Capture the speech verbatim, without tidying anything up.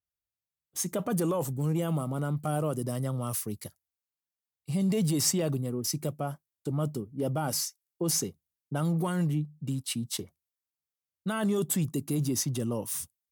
Osikapa jollof bụ nri ama ama na mpaghara ọdịda anyanwụ Afrịka. Ihe ndị eji esi ya gụnyere osikapa, tomato, yabasị, ose na ngwa nri dị iche iche. Naanị otu ite ka eji esi jollof.